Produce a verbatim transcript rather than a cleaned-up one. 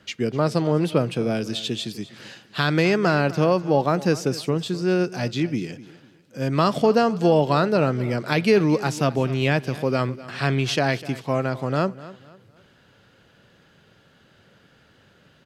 بیاد. من اصلا مهم نیست برام چه ورزش چه چیزی. همه مردها واقعا تستوسترون چیز عجیبیه. من خودم واقعا دارم میگم اگه رو عصبانیت خودم همیشه اکتیو کار نکنم